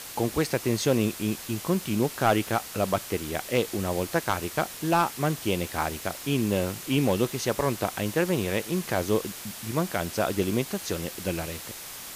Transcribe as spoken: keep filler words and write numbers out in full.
con questa tensione in, in, in continuo carica la batteria e una volta carica la mantiene carica in, in modo che sia pronta a intervenire in caso di mancanza di alimentazione dalla rete.